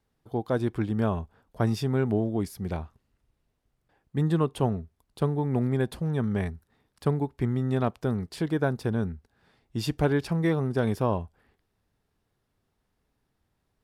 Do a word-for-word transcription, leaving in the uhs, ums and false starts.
고까지 불리며 관심을 모으고 있습니다. 민주노총, 전국농민의 총연맹, 전국빈민연합 등 칠 개 단체는 이십팔 일 청계광장에서